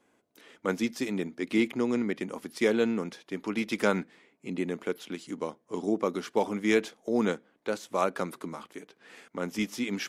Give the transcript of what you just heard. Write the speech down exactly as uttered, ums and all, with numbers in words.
Man sieht sie in den Begegnungen mit den Offiziellen und den Politikern, in denen plötzlich über Europa gesprochen wird, ohne dass Wahlkampf gemacht wird. Man sieht sie im